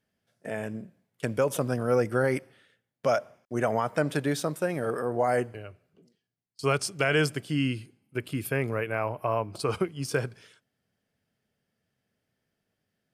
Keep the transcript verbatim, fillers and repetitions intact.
and can build something really great, but we don't want them to do something, or, or why? Yeah. So that's, that is the key, the key thing right now. Um, so you said